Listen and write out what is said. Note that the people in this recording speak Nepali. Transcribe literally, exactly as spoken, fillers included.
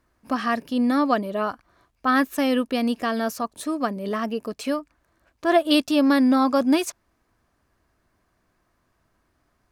उपहार किन्न भनेर पाँच सय रुपियाँ निकाल्न सक्छु भन्ने लागेको थियो तर एटिएममा नगद नै